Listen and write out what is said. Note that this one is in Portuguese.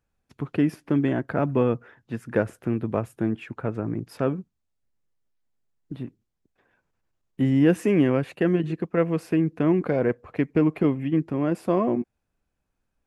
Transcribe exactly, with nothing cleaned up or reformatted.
Porque isso também acaba desgastando bastante o casamento, sabe? De- E assim, eu acho que a minha dica pra você então, cara, é porque pelo que eu vi, então é só